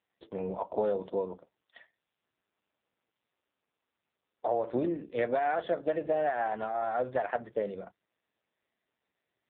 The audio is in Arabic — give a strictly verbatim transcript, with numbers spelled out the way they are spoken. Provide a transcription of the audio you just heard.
اسمه أقوياء وطوال وكده. هو طويل يبقى أشرف داري ده، أنا قصدي على حد تاني بقى.